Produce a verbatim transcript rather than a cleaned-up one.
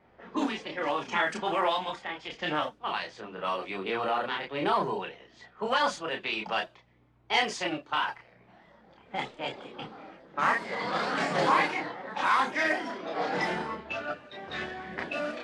Who is the heroic character? But we're all most anxious to know. Well, I assume that all of you here would automatically know who it is. Who else would it be but Ensign Parker? Parker? Parker? Parker?